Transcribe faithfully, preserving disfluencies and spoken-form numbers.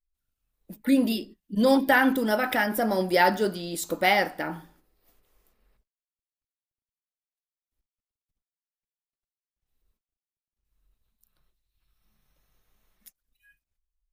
Quindi non tanto una vacanza, ma un viaggio di scoperta.